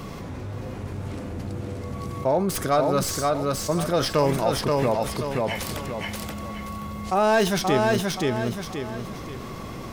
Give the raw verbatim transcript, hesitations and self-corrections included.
Warum ist gerade das gerade das warum ist gerade Steuerung aufgeploppt? aufgeploppt? Ah, ich verstehe. Ah, ich verstehe. Ich verstehe.